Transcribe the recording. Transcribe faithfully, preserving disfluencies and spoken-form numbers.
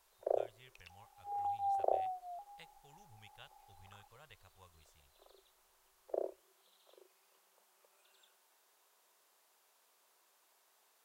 মুখাৰ্জীৰ প্ৰেমৰ আগ্ৰহী হিচাপে এক সৰু ভূমিকাত অভিনয় কৰা দেখা পোৱা গৈছিল।